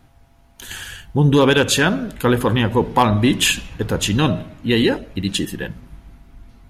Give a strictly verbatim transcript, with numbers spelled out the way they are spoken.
Mundu aberatsean Kaliforniako Palm Beach eta Chinon ia-ia iritsi ziren.